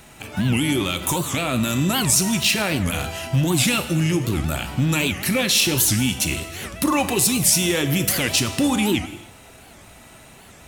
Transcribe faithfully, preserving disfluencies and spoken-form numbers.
Мила, кохана, надзвичайна, моя улюблена, найкраща в світі. Пропозиція від хачапурі